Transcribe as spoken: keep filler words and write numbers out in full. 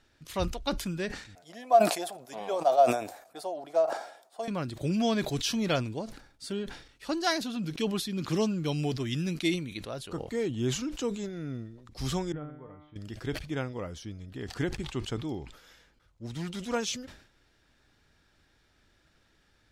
프랑 똑같은데 일만 계속 늘려나가는. 그래서 우리가 소위 말하는 공무원의 고충이라는 것을 현장에서 좀 느껴볼 수 있는 그런 면모도 있는 게임이기도 하죠. 그러니까 꽤 예술적인 구성이라는 걸 알 수 있는 게 그래픽이라는 걸 알 수 있는 게 그래픽조차도 우둘두둘한 십육